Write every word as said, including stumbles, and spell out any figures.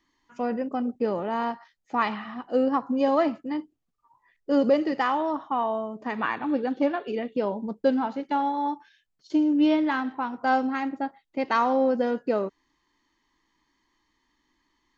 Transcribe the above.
rồi đừng còn kiểu là phải ừ học nhiều ấy nên ừ bên tụi tao họ thoải mái trong việc làm thêm lắm, ý là kiểu một tuần họ sẽ cho sinh viên làm khoảng tầm hai mươi giờ, thế tao giờ kiểu